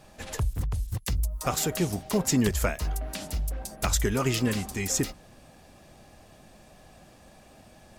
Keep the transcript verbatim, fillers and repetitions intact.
Par ce que vous continuez de faire. Parce que l'originalité, c'est